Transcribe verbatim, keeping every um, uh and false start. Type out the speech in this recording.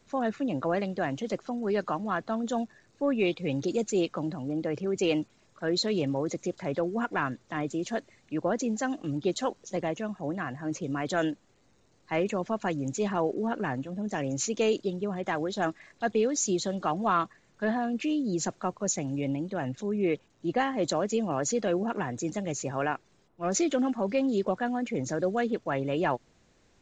科喺歡迎各位領導人出席峰會嘅講話當中，呼籲團結一致，共同應對挑戰。佢雖然冇直接提到烏克蘭，但係指出如果戰爭唔結束，世界將好難向前邁進。喺佐科發言之後，烏克蘭總統澤連斯基應邀喺大會上發表視訊講話。佢向 G 二十各個成員領導人呼籲，而家係阻止俄羅斯對烏克蘭戰爭嘅時候啦。俄羅斯總統普京以國家安全受到威脅為理由，